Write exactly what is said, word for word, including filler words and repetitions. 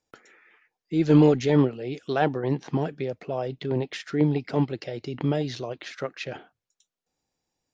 Even more generally, labyrinth might be applied to an extremely complicated maze-like structure.